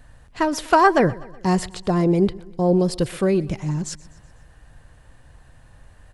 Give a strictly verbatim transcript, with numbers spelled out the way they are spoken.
"How's Father?" asked Diamond, almost afraid to ask.